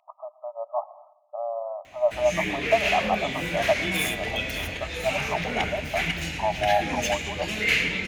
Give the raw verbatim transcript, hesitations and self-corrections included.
Nos damos cuenta de la mala sociedad que vivimos en sociedades como la mesa, como, como tú decís.